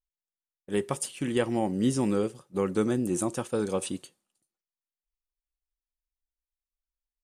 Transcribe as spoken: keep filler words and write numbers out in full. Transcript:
Elle est particulièrement mise en œuvre dans le domaine des interfaces graphiques.